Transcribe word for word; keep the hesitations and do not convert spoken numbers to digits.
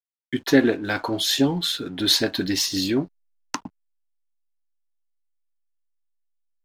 Eut-elle la conscience de cette décision?